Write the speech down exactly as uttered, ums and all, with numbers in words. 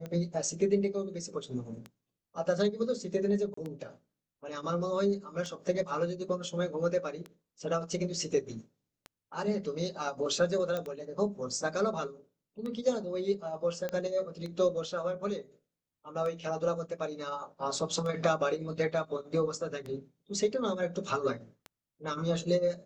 আমি শীতের দিনটাকে আমি বেশি পছন্দ করি। আর তাছাড়া কি বলতো, শীতের দিনে যে ঘুমটা, মানে আমার মনে হয় আমরা সব থেকে ভালো যদি কোনো সময় ঘুমাতে পারি সেটা হচ্ছে কিন্তু শীতের দিন। আরে তুমি আহ, বর্ষার যে কথাটা বললে, দেখো বর্ষাকালও ভালো, কিন্তু কি জানো তো, ওই আহ, বর্ষাকালে অতিরিক্ত বর্ষা হওয়ার ফলে আমরা ওই খেলাধুলা করতে পারি না, আহ, সবসময় একটা বাড়ির মধ্যে একটা বন্দি অবস্থা থাকি, তো সেটা না আমার একটু ভালো লাগে না। আমি আসলে